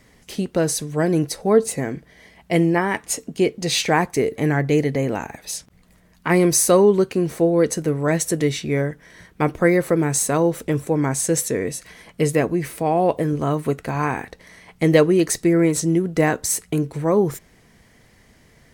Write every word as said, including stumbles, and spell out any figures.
keep us running towards Him and not get distracted in our day-to-day lives. I am so looking forward to the rest of this year. My prayer for myself and for my sisters is that we fall in love with God and that we experience new depths and growth